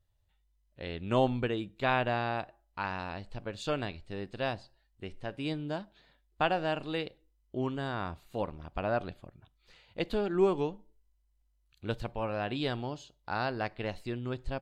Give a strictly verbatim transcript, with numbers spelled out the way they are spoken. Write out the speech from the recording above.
eh, nombre y cara a esta persona que esté detrás de esta tienda para darle una forma, para darle forma. Esto luego lo extrapolaríamos a la creación nuestra